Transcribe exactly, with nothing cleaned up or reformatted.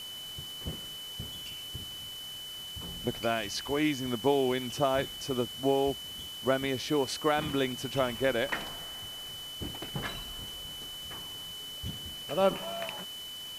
Look at that, he's squeezing the ball in tight to the wall. Remy Ashour scrambling to try and get it. Hello.